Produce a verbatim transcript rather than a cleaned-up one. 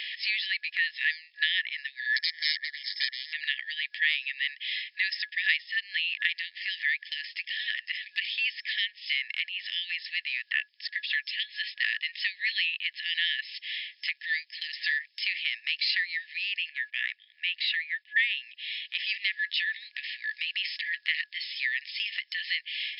It's usually because I'm not in the Word, I'm not really studying, I'm not really praying, and then, no surprise, suddenly I don't feel very close to God. But He's constant, and He's always with you. That Scripture tells us that. And so really, it's on us to grow closer to Him. Make sure you're reading your Bible. Make sure you're praying. If you've never journaled before, maybe start that this year and see if it doesn't